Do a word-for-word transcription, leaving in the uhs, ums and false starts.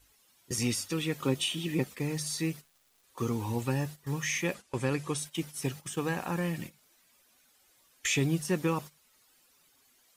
Zjistil, že klečí v jakési kruhové ploše o velikosti cirkusové arény. Pšenice byla